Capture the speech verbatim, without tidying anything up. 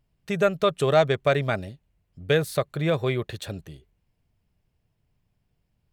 ହାତୀଦାନ୍ତ ଚୋରା ବେପାରୀମାନେ ବେଶ୍ ସକ୍ରିୟ ହୋଇଉଠିଛନ୍ତି ।